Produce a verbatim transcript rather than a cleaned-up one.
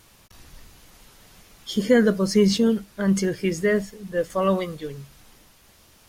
He held the position until his death the following June.